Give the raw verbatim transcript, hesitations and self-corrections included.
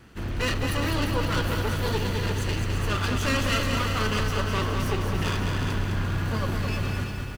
It's a really cool concept. It's really interesting. So I'm sure there's more products that follow suit with that.